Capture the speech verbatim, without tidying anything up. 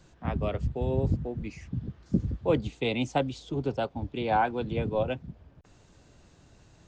Agora ficou, ficou o bicho. Pô, diferença absurda, tá? Comprei água ali agora.